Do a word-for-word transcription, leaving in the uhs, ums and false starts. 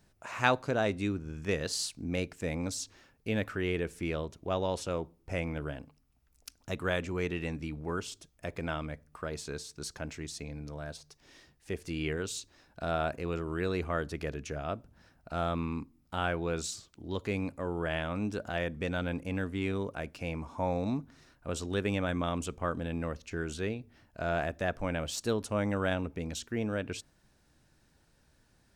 how could I do this, make things in a creative field while also paying the rent? I graduated in the worst economic crisis this country's seen in the last fifty years. Uh, it was really hard to get a job. Um, I was looking around. I had been on an interview. I came home. I was living in my mom's apartment in North Jersey. Uh, at that point, I was still toying around with being a screenwriter.